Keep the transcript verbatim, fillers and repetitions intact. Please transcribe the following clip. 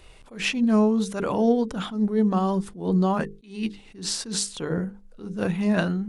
For she knows that old hungry mouth will not eat his sister, the hen,